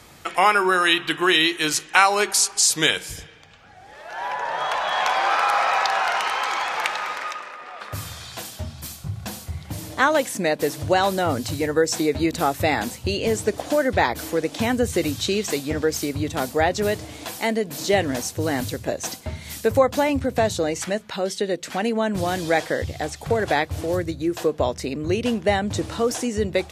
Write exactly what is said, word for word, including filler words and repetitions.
Honorary degree is Alex Smith. Alex Smith is well known to University of Utah fans. He is the quarterback for the Kansas City Chiefs, a University of Utah graduate, and a generous philanthropist. Before playing professionally, Smith posted a twenty-one one record as quarterback for the U football team, leading them to postseason victory.